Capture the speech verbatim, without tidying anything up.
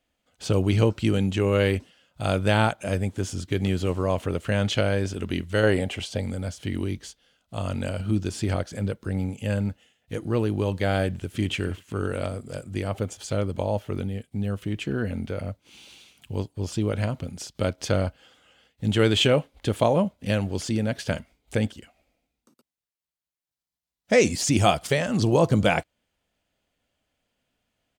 So we hope you enjoy uh, that. I think this is good news overall for the franchise. It'll be very interesting the next few weeks on uh, who the Seahawks end up bringing in. It really will guide the future for uh, the offensive side of the ball for the near, near future, and uh, we'll we'll see what happens. But uh, enjoy the show to follow, and we'll see you next time. Thank you. Hey, Seahawk fans, welcome back.